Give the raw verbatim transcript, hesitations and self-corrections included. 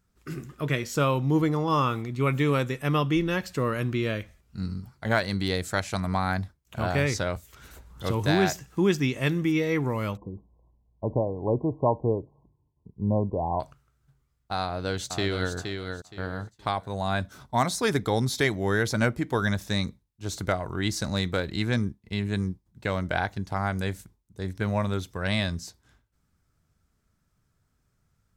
Okay, so moving along, do you want to do uh, the M L B next or N B A? Mm, I got N B A fresh on the mind. Okay, uh, so so who is who is the N B A royalty? Okay, Lakers Celtics, no doubt. Uh, those two, uh, those are, two are, are top of the line. Honestly, the Golden State Warriors. I know people are going to think just about recently, but even even going back in time, they've they've been one of those brands.